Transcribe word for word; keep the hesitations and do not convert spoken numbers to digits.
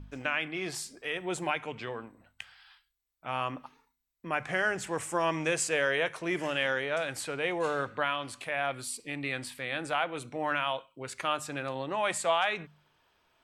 the nineties, it was Michael Jordan. Um, my parents were from this area, Cleveland area, and so they were Browns, Cavs, Indians fans. I was born out Wisconsin and Illinois, so I